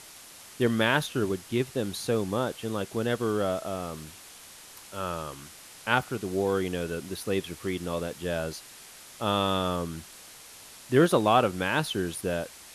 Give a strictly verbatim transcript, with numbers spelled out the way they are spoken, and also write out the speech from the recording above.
their master would give them so much. And like whenever, uh, um, um, after the war, you know, the, the slaves were freed and all that jazz, um, there's a lot of masters that